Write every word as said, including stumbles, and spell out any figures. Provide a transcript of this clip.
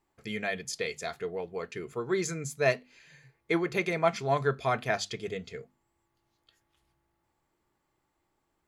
the United States after World War Two for reasons that it would take a much longer podcast to get into.